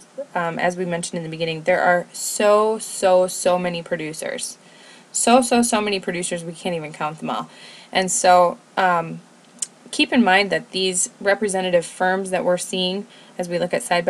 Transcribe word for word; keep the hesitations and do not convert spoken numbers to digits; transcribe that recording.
um, as we mentioned in the beginning, there are so, so, so many producers. So, so, so many producers, we can't even count them all. And so um, keep in mind that these representative firms that we're seeing as we look at side by